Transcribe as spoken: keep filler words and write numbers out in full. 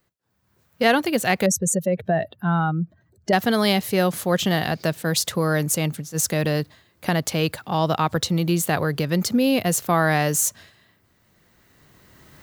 Yeah, I don't think it's Echo specific, but um, definitely I feel fortunate at the first tour in San Francisco to kind of take all the opportunities that were given to me as far as